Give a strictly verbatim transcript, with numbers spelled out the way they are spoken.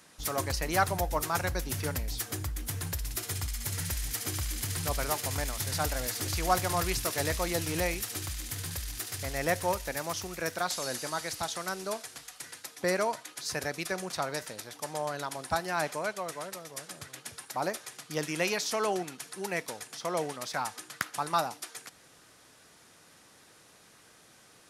Solo que sería como con más repeticiones. No, perdón, con menos, es al revés. Es igual que hemos visto que el eco y el delay. En el eco tenemos un retraso del tema que está sonando, pero se repite muchas veces. Es como en la montaña, eco, eco, eco, eco, eco, eco, ¿vale? Y el delay es solo un, un eco, solo uno, o sea, palmada.